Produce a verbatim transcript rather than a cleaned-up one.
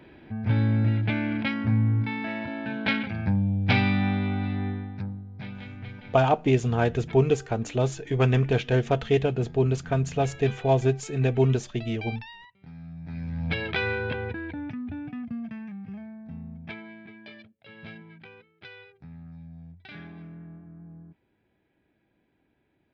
Bei Abwesenheit des Bundeskanzlers übernimmt der Stellvertreter des Bundeskanzlers den Vorsitz in der Bundesregierung.